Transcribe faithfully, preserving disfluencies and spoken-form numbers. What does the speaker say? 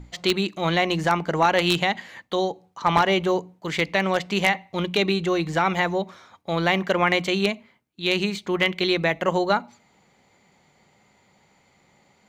University भी online exam करवा रही है, तो हमारे जो कुरुक्षेत्र यूनिवर्सिटी है उनके भी जो एग्ज़ाम है वो ऑनलाइन करवाने चाहिए, यही स्टूडेंट के लिए बेटर होगा।